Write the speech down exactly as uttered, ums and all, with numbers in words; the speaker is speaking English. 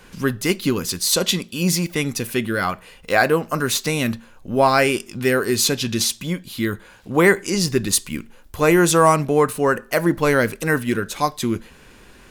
ridiculous. It's such an easy thing to figure out. I don't understand why there is such a dispute here. Where is the dispute? Players are on board for it. Every player I've interviewed or talked to